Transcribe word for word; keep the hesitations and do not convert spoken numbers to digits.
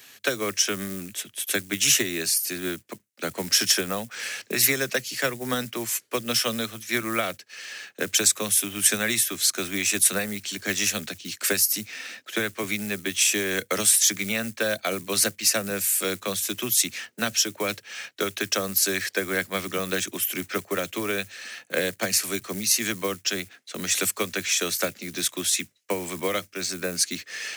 tego, czym co, co jakby dzisiaj jest taką przyczyną, to jest wiele takich argumentów podnoszonych od wielu lat przez konstytucjonalistów. Wskazuje się co najmniej kilkadziesiąt takich kwestii, które powinny być rozstrzygnięte albo zapisane w konstytucji. Na przykład dotyczących tego, jak ma wyglądać ustrój prokuratury, Państwowej Komisji Wyborczej, co myślę w kontekście ostatnich dyskusji po wyborach prezydenckich